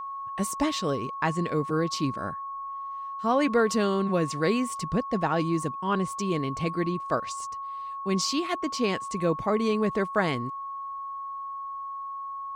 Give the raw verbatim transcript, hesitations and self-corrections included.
especially as an overachiever. Holly Bertone was raised to put the values of honesty and integrity first. When she had the chance to go partying with her friends,